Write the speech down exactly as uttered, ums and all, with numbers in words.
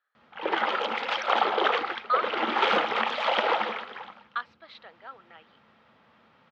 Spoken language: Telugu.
అస్పష్టంగా ఉన్నాయి.